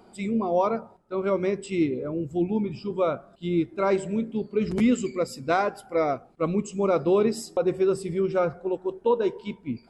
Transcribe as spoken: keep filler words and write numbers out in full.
em uma hora. Então, realmente, é um volume de chuva que traz muito prejuízo para as cidades, para muitos moradores. A Defesa Civil já colocou toda a equipe